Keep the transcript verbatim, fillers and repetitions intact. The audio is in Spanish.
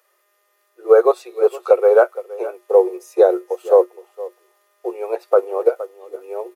Luego siguió su carrera en Provincial, Osorno, Unión Española y Unión